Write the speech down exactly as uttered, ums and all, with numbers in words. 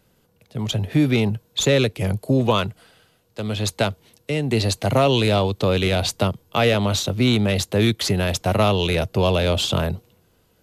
semmoisen hyvin selkeän kuvan tämmöisestä entisestä ralliautoilijasta ajamassa viimeistä yksinäistä rallia tuolla jossain